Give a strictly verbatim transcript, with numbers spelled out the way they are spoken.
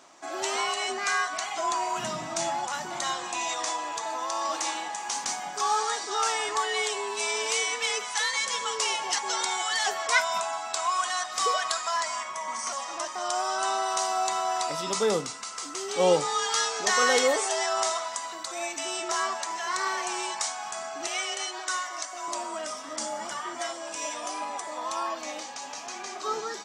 Eh, sino ba yun? Oh, ano pala yun?